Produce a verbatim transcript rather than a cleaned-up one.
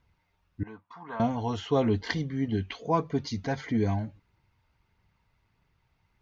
Le Poulain reçoit le tribut de trois petits affluents.